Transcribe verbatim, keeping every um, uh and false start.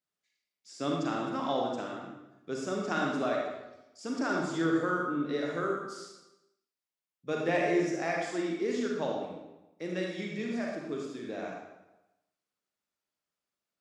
Sometimes, not all the time, but sometimes, like, sometimes you're hurting, it hurts, but that is actually is your calling, and that you do have to push through that.